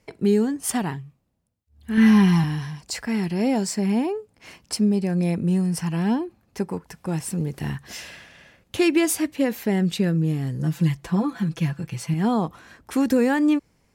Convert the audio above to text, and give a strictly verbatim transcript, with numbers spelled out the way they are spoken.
미운 사랑. 아, 추가열의 여수행, 진미령의 미운 사랑 두 곡 듣고 왔습니다. 케이비에스 해피 에프엠 주현미의 러브레터 함께하고 계세요. 구도연님